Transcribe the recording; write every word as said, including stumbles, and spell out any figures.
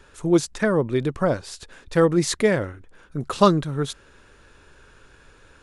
who was terribly depressed, terribly scared, and clung to her